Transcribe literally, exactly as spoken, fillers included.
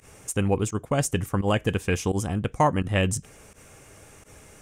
than what was requested from elected officials and department heads.